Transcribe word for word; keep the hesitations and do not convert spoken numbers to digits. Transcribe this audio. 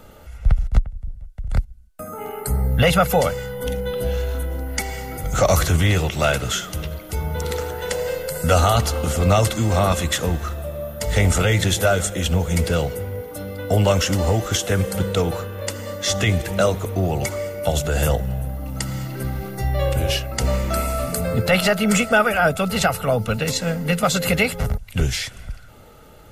Lees maar voor. Geachte wereldleiders. De haat vernauwt uw havix ook. Geen vredesduif is nog in tel. Ondanks uw hooggestemd betoog stinkt elke oorlog als de hel. Dus. Tegen zet die muziek maar weer uit, want het is afgelopen. Dit, is, uh, dit was het gedicht. Dus.